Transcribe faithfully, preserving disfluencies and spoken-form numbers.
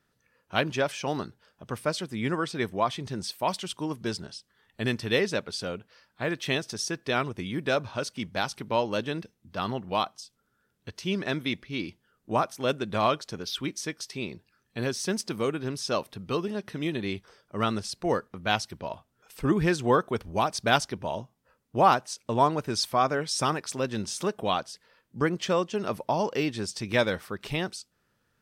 I'm Jeff Shulman, a professor at the University of Washington's Foster School of Business, and in today's episode, I had a chance to sit down with the U W Husky basketball legend, Donald Watts. A team M V P, Watts led the Dogs to the Sweet sixteen and has since devoted himself to building a community around the sport of basketball. Through his work with Watts Basketball, Watts, along with his father, Sonics legend Slick Watts, bring children of all ages together for camps,